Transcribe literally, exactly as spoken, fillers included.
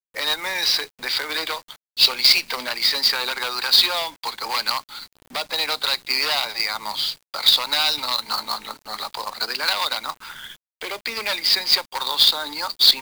en el mes de febrero solicita una licencia de larga duración porque, bueno, va a tener otra actividad, digamos, personal, no, no, no, no, no la puedo revelar ahora, ¿no? Pero pide una licencia por dos años sin